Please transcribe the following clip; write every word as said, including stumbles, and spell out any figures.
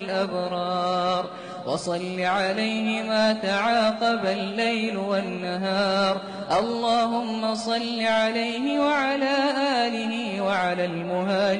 الأبرار وصل عليه ما تعاقب الليل والنهار اللهم صل عليه وعلى آله وعلى المهاجرين